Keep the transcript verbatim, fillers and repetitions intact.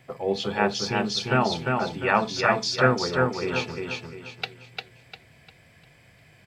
but also had scenes filmed at the outside stairway location.